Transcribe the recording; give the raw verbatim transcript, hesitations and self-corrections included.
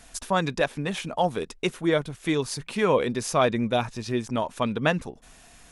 Let's find a definition of it if we are to feel secure in deciding that it is not fundamental.